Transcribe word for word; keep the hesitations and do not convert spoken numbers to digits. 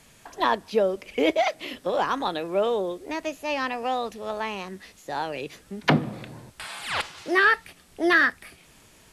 Not joke. Oh, I'm on a roll. Now they say on a roll to a lamb. Sorry. Knock, knock.